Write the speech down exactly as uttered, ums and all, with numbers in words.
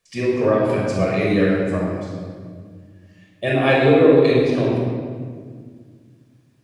Steel corrupt fence about eighty yards in front of us. And I literally, you know,